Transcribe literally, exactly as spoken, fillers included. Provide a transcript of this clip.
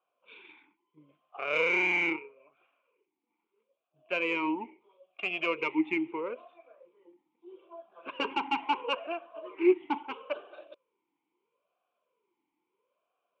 Oh. Daniel, can you do a double chin for us?